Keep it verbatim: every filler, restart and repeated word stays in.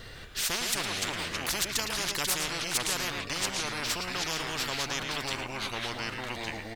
সেই জন্য খ্রিস্টানদের কাছে ইস্টারের দিন শূন্য গর্ভ সমাধির প্রতীক।